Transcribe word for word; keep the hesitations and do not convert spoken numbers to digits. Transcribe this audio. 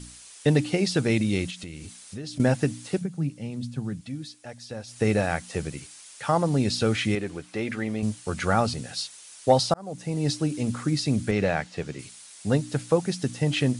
In the case of A D H D, this method typically aims to reduce excess theta activity, commonly associated with daydreaming or drowsiness, while simultaneously increasing beta activity, linked to focused attention